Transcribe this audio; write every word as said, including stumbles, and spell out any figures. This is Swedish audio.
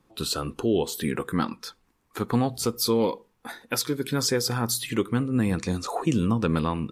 statusen på styrdokument. För på något sätt så, jag skulle väl kunna säga så här att styrdokumenten är egentligen skillnaden mellan